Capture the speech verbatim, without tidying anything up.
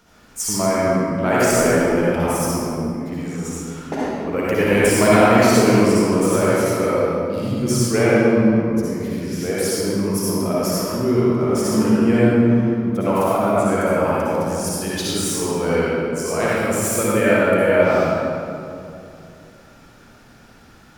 zu meinem Lifestyle, der passt, dieses, oder generell zu meiner Einstellung, so, das heißt, äh, Liebesbrand, dieses Selbstfinden und so, und alles cool und alles tolerieren, und dann auf der anderen Seite aber halt auch dieses Bitches, so, weil so einfach, das ist dann der, der